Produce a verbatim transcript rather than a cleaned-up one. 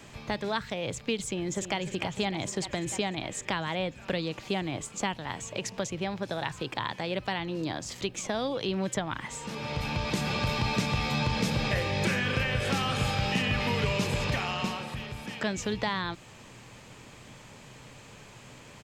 Tatuajes, piercings, escarificaciones, suspensiones, cabaret, proyecciones, charlas, exposición fotográfica, taller para niños, freak show y mucho más. Consulta